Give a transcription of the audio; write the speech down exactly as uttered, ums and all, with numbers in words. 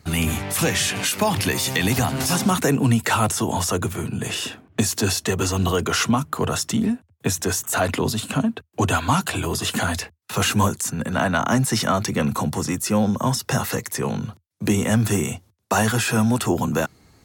Nee, frisch, sportlich, elegant. Was macht ein Unikat so außergewöhnlich? Ist es der besondere Geschmack oder Stil? Ist es Zeitlosigkeit oder Makellosigkeit? Verschmolzen in einer einzigartigen Komposition aus Perfektion. B M W, Bayerische Motorenwerke.